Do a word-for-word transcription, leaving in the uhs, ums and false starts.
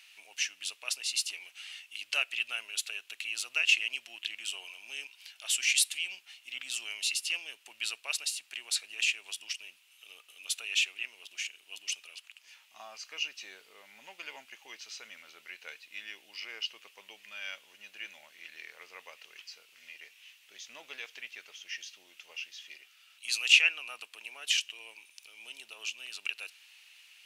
общую безопасность системы. И да, перед нами стоят такие задачи, и они будут реализованы. Мы осуществим и реализуем системы по безопасности, превосходящие воздушный, в настоящее время воздушный, воздушный транспорт. А скажите, много ли вам приходится самим изобретать, или уже что-то подобное внедрено или разрабатывается в мире? То есть много ли авторитетов существует в вашей сфере? Изначально надо понимать, что мы не должны изобретать